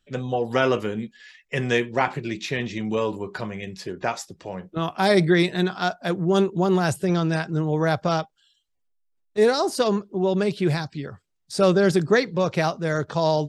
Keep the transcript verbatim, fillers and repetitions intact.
them more relevant in the rapidly changing world we're coming into. That's the point. No, I agree. And uh, one, one last thing on that, and then we'll wrap up. It also will make you happier. So there's a great book out there called